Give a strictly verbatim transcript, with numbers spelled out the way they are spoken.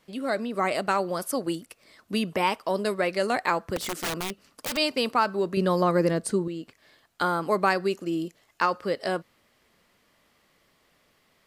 You heard me right, about once a week. We back on the regular output, you feel me? If anything, probably will be no longer than a two-week um, or bi-weekly output of